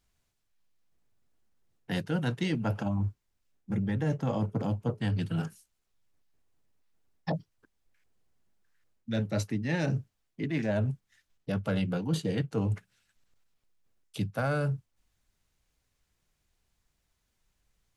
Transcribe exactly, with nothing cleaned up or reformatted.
Nah itu nanti bakal berbeda tuh output-outputnya gitu loh. Dan pastinya ini kan yang paling bagus yaitu kita